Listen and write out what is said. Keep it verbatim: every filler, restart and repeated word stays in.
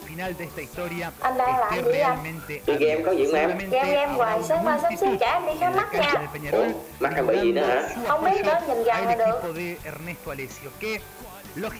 final de esta historia esté realmente cái game có gì em game game hoài sớm mai sớm xíu trả em đi khám mắt nha. Ủa, mắt em bị gì nữa hả? Không biết nữa, nhìn gần là được.